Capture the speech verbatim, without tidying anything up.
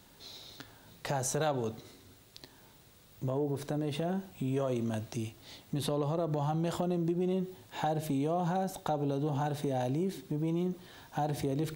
کسره بود با او گفته میشه یای مدی. مثال ها را با هم میخوانیم. ببینین حرف یا هست، قبل دو حرف الف. ببینین حرف الف